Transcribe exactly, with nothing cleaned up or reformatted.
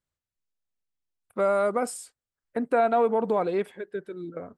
فبس انت ناوي برضو على ايه في حتة ال